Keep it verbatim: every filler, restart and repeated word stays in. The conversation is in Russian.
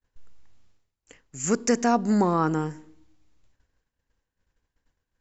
вот это обмана